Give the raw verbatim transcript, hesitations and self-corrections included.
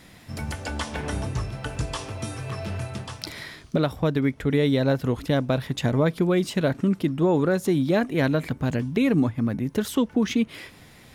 بلخوا د وکټوريا ایالت روغتیا برخه چارواکي وایي چې راتلونکي دوه ورځې یاد ایالت لپاره ډیر مهمه دي تر څو پوښي